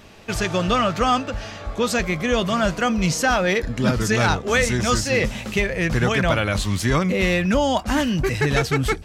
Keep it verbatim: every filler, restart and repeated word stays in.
con Donald Trump, cosa que creo Donald Trump ni sabe. Claro, o sea, claro. Güey, sí, no sí, sé. Sí. Que, eh, ¿Pero bueno, que para la Asunción? Eh, no, antes de la Asunción.